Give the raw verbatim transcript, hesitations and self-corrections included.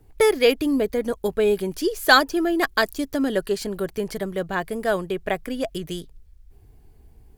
Vector rating మెథఢ్ను ఉపయోగించి సాధ్యమైన అత్యుత్తమ లొకేషన్ గుర్తించడంలో భాగంగా ఉండే ప్రక్రియ ఇది.